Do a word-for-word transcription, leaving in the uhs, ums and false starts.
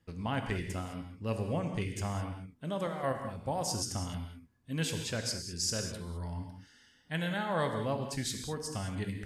of my paid time, level one paid time, another hour of my boss's time, initial checks of his settings were wrong, and an hour of a level two support's time getting